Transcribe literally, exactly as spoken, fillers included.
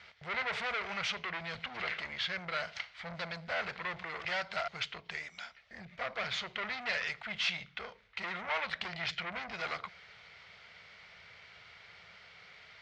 Volevo fare una sottolineatura che mi sembra fondamentale proprio legata a questo tema. Il Papa sottolinea, e qui cito, che il ruolo che gli strumenti della